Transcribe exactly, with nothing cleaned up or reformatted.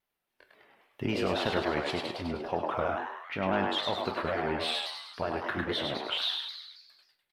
These are celebrated in the polka "Giants of the Prairies" by the Kubasoniks.